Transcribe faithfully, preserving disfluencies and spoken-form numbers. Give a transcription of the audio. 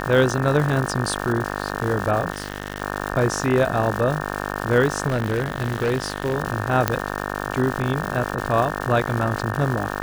There is another handsome spruce hereabouts, Picea alba, very slender and graceful in habit, drooping at the top like a mountain hemlock.